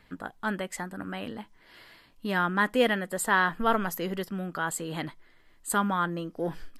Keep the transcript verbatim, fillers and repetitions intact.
anteeksi antanut meille. Ja mä tiedän, että sä varmasti yhdyt munkaan siihen samaan niin kuin